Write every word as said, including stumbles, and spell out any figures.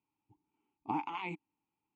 I, I